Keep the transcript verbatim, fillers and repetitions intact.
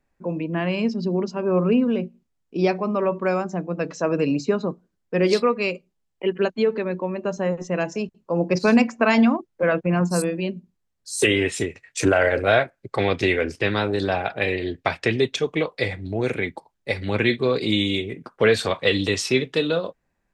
combinar eso, seguro sabe horrible. Y ya cuando lo prueban se dan cuenta que sabe delicioso. Pero yo creo que el platillo que me comentas ha de ser así, como que suena extraño, pero al final sabe bien. Sí, sí, sí, la verdad, como te digo, el tema de la, el pastel de choclo es muy rico, es muy rico y por eso el decírtelo